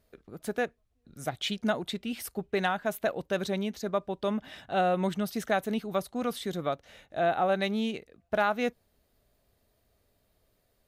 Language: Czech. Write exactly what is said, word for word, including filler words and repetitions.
chcete začít na určitých skupinách a jste otevřeni třeba potom uh, možnosti zkrácených úvazků rozšiřovat, uh, ale není právě